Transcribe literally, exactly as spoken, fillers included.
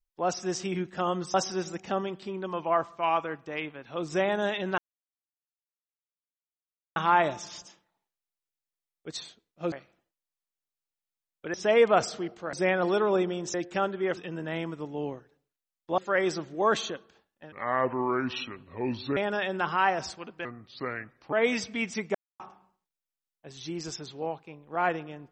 Blessed is he who comes. Blessed is the coming kingdom of our father David. Hosanna in the highest. Which, Hosanna. But save us, we pray. Hosanna literally means they come to be in the name of the Lord. Blood phrase of worship and adoration. Hosanna in the highest would have been saying, praise be to God, as Jesus is walking, riding in